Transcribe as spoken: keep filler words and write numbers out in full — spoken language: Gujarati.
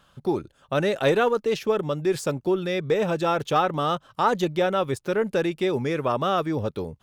સંકુલ અને ઐરાવતેશ્વર મંદિર સંકુલને બે હજાર ચારમાં આ જગ્યાના વિસ્તરણ તરીકે ઉમેરવામાં આવ્યું હતું.